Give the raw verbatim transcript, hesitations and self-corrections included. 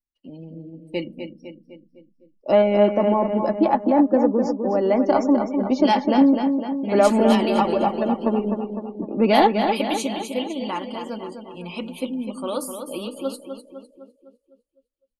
فيلم. آه طب ما بيبقى في افلام كذا جزء، ولا انت اصلا ما بتحبيش لا لا الافلام في ماليش فرجة العموم عليها او الافلام والله. الطويله؟ بجد؟ ما بحبش الفيلم اللي على كذا جزء، يعني احب فيلم خلاص يخلص